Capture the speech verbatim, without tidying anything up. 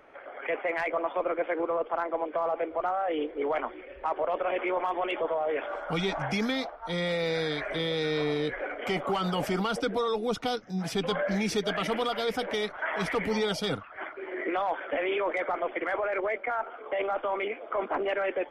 que estén ahí con nosotros, que seguro lo estarán como en toda la temporada, y, y bueno, a por otro objetivo más bonito todavía. Oye, dime eh, eh, que cuando firmaste por el Huesca se te, ni se te pasó por la cabeza que esto pudiera ser. No, te digo que cuando firmé por el Huesca tengo a todos mis compañeros de